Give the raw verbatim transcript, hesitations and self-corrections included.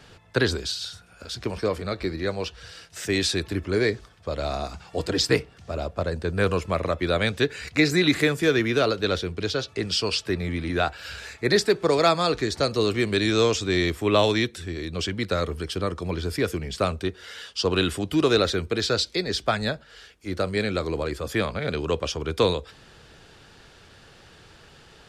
tres Ds. Así que hemos quedado al final que diríamos C S triple D para, o tres D para, para entendernos más rápidamente, que es diligencia debida de las empresas en sostenibilidad. En este programa, al que están todos bienvenidos de Full Audit, eh, nos invita a reflexionar, como les decía hace un instante, sobre el futuro de las empresas en España y también en la globalización, ¿eh? En Europa sobre todo.